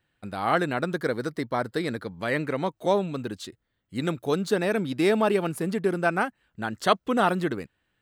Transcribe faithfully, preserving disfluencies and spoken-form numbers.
அந்த ஆளு நடந்துக்கற விதத்தை பார்த்து எனக்கு பயங்கரமா கோவம் வந்துருச்சு. இன்னும் கொஞ்ச நேரம் இதே மாதிரி அவன் செஞ்சுட்டு இருந்தான்னா நான் சப்புன்னு அறைஞ்சிடுவேன்.